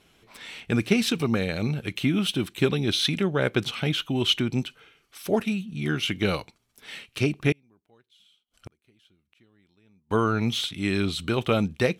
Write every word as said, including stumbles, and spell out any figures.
In the case of a man accused of killing a Cedar Rapids high school student forty years ago, Kate Payton reports the case of Jerry Lynn Burns is built on decades